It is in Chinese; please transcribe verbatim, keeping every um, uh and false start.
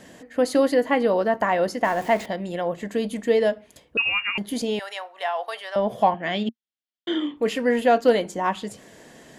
说休息的太久，我在打游戏打的太沉迷了，我是追剧追的剧情也有点无聊，我会觉得我恍然一我是不是需要做点其他事情。